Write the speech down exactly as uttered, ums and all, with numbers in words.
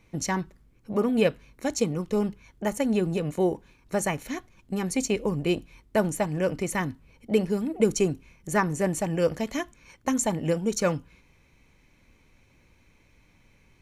phần trăm. Bộ Nông nghiệp, Phát triển Nông thôn đặt ra nhiều nhiệm vụ và giải pháp nhằm duy trì ổn định tổng sản lượng thủy sản, định hướng điều chỉnh, giảm dần sản lượng khai thác, tăng sản lượng nuôi trồng,